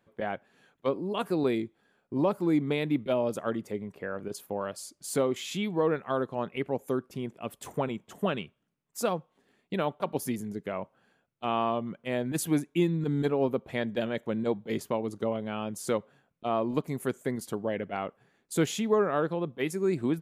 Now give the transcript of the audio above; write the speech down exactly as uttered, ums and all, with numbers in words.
that. But luckily, luckily, Mandy Bell has already taken care of this for us. So she wrote an article on April thirteenth of twenty twenty. So, you know, a couple seasons ago. Um, and this was in the middle of the pandemic when no baseball was going on. So uh, looking for things to write about. So she wrote an article that basically, who is